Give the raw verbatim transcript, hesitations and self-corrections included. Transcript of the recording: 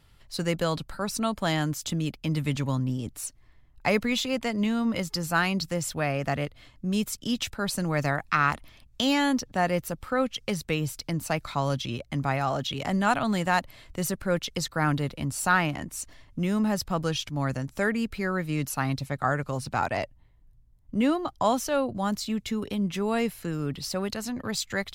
so they build personal plans to meet individual needs. I appreciate that Noom is designed this way, that it meets each person where they're at, and that its approach is based in psychology and biology. And not only that, this approach is grounded in science. Noom has published more than thirty peer-reviewed scientific articles about it. Noom also wants you to enjoy food, so it doesn't restrict